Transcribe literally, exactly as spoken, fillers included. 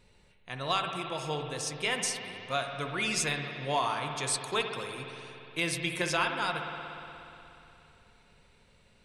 And a lot of people hold this against me, but the reason why, just quickly, is because I'm not a